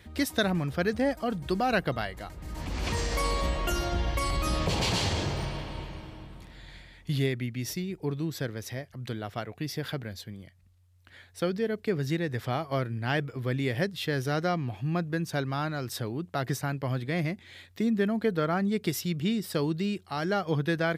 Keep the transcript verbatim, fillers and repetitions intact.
किस तरह मुनफरिद है और दोबारा कब आएगा। ये बीबीसी उर्दू सर्विस है। अब्दुल्ला फारूकी से खबरें सुनिए। सऊदी अरब के वज़ीर दिफा और नायब वली अहद शहज़ादा मोहम्मद बिन सलमान अल सऊद पाकिस्तान पहुँच गए हैं। तीन दिनों के दौरान ये किसी भी सऊदी आला ओहदेदार